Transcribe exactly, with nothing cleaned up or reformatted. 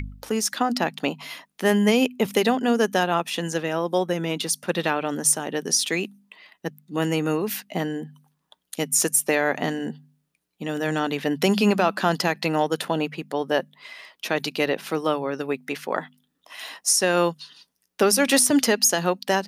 please contact me. Then they, if they don't know that that option's available, they may just put it out on the side of the street at, when they move, and it sits there, and you know they're not even thinking about contacting all the twenty people that tried to get it for lower the week before. So those are just some tips. I hope that